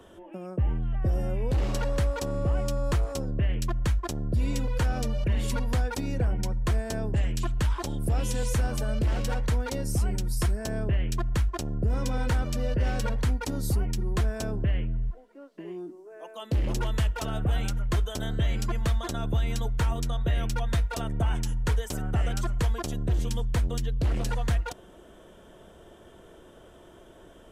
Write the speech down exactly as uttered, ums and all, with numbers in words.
É hoje que o carro bicho vai virar motel. Faça essa danada, conheci o céu. Gama na pegada porque eu sou cruel. Olha como, como é que ela vem, toda neném, me mama na van e no carro também. Olha como é que ela tá, toda excitada, te como e te deixo no portão de casa. Como é que